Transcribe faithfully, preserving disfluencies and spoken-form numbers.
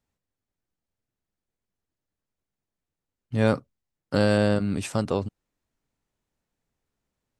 Ja, ähm, ich fand auch